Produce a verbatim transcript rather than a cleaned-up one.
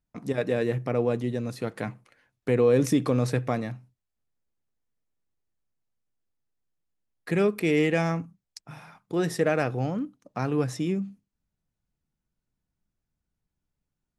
Ya, ya, ya es paraguayo, ya nació acá. Pero él sí conoce España. Creo que era, ah, puede ser Aragón, algo así.